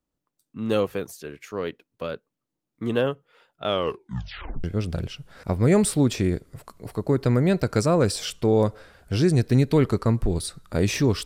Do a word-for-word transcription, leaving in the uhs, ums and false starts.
No offense to Detroit, but, you know... Uh... Живешь дальше. А в моем случае в, в какой-то момент оказалось, что жизнь — это не только композ, а еще